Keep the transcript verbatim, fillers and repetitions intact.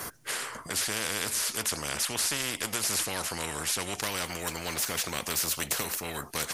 It's, it's, it's a mess. We'll see. This is far from over, so we'll probably have more than one discussion about this as we go forward. But